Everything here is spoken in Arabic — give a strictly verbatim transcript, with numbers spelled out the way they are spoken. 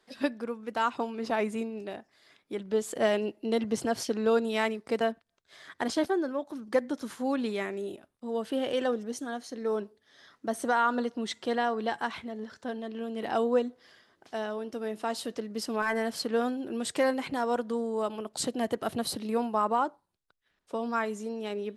في الجروب بتاعهم مش عايزين يلبس آه، نلبس نفس اللون يعني وكده. انا شايفه ان الموقف بجد طفولي، يعني هو فيها ايه لو لبسنا نفس اللون؟ بس بقى عملت مشكله، ولا احنا اللي اخترنا اللون الاول؟ آه وانتوا ما ينفعش تلبسوا معانا نفس اللون. المشكله ان احنا برضو مناقشتنا هتبقى في نفس اليوم مع بعض، فهم عايزين يعني